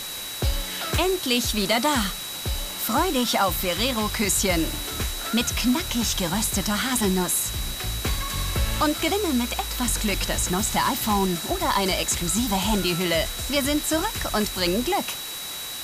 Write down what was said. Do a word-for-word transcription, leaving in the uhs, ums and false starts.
Endlich wieder da. Freu dich auf Ferrero-Küsschen mit knackig gerösteter Haselnuss. Und gewinne mit etwas Glück das neueste iPhone oder eine exklusive Handyhülle. Wir sind zurück und bringen Glück.